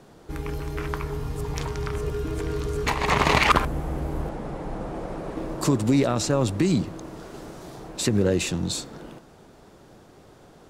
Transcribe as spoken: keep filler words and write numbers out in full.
Could we ourselves be simulations?